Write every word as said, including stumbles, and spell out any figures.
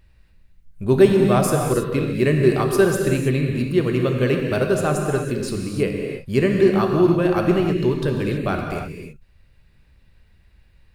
குகையின் வாசற்புறத்தில் இரண்டு அப்சர ஸ்திரீகளின் திவ்ய வடிவங்களை பரத சாஸ்திரத்தில் சொல்லிய இரண்டு அபூர்வ அபிநய தோற்றங்களில் பார்த்தேன்.